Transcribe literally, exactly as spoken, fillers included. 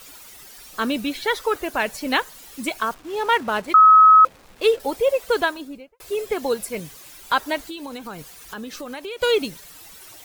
আমি বিশ্বাস করতে পারছি না যে আপনি আমার বাজেট এই অতিরিক্ত দামি হিরেটা কিনতে বলছেন। আপনার কি মনে হয় আমি সোনা দিয়ে তৈরি?